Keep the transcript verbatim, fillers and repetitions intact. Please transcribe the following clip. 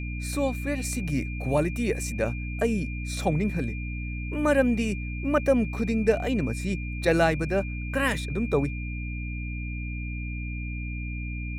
Software ꯑꯁꯤꯒꯤ quality ꯑꯁꯤꯗ ꯑꯩ ꯁꯥꯎꯅꯤꯡꯍꯜꯂꯤ ꯃꯔꯝꯗꯤ ꯃꯇꯝ ꯈꯨꯗꯤꯡꯗ ꯑꯩꯅ ꯃꯁꯤ ꯆꯂꯥꯏꯕꯗ ꯀ꯭ꯔꯥꯁ ꯑꯗꯨꯝ ꯇꯧꯏ꯫